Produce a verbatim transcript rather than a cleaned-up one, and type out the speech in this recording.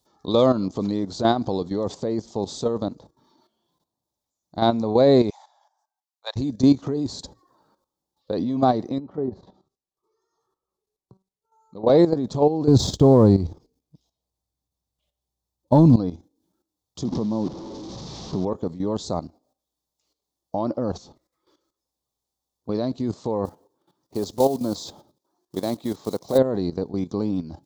Learn from the example of your faithful servant and the way that he decreased, that you might increase. The way that he told his story only to promote the work of your Son on earth. We thank you for his boldness. We thank you for the clarity that we glean